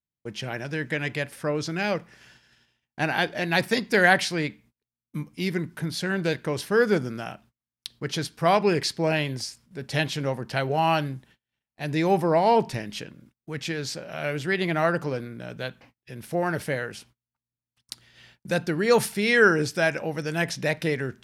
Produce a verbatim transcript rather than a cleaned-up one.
with China, they're going to get frozen out. And I, and I think they're actually even concerned that it goes further than that, which is probably explains the tension over Taiwan and the overall tension, which is, uh, I was reading an article in uh, that in Foreign Affairs, that the real fear is that over the next decade or